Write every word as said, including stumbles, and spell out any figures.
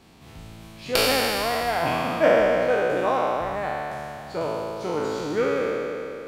shield. So, so it's really